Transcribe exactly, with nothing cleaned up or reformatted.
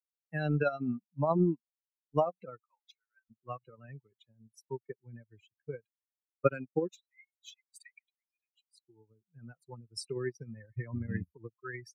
And um, Mom loved our culture and loved our language and spoke it whenever she could. But unfortunately, she was taken to residential school, and that's one of the stories in there, Hail Mary, full of grace.